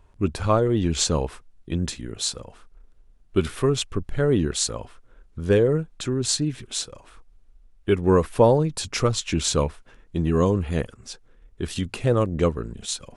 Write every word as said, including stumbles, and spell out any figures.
Retire yourself into yourself, but first prepare yourself there to receive yourself. It were a folly to trust yourself in your own hands if you cannot govern yourself.